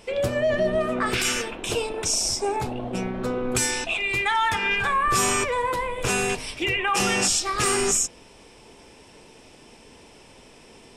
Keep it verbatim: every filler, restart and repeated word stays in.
I can say in all of my life, no one shines.